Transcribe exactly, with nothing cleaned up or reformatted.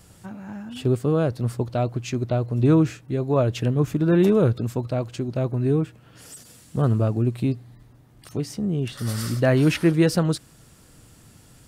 Caralho. Chegou e falou, ué, tu não falou que tava contigo, tava com Deus? E agora? Tira meu filho dali, ué. Tu não falou que tava contigo, tava com Deus? Mano, um bagulho que foi sinistro, mano. E daí eu escrevi essa música.